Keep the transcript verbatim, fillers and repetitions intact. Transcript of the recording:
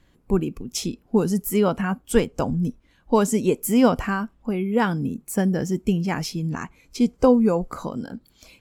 不离不弃，或者是只有他最懂你，或者是也只有他会让你真的是定下心来，其实都有可能。